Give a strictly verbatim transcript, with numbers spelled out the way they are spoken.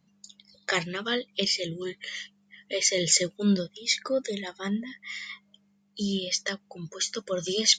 Carnaval es el, es el segundo disco de la banda y está compuesto por diez